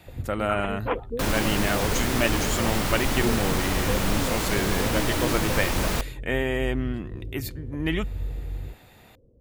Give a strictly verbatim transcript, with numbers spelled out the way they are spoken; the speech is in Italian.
La, la linea, o ci, meglio ci sono parecchi rumori, non so se da che cosa dipenda. Ehm, negli ultimi